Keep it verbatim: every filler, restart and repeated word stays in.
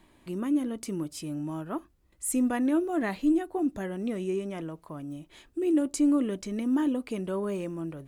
Gima nyalo timo chieng' moro, Simba ne omor ahinya kuom paro ni oyieyo nyalo konye, mi noting'o lwetene malo kendo weye mondo odhi.